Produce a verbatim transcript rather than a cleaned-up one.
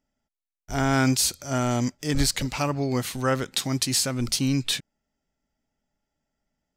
and um, it is compatible with Revit twenty seventeen too.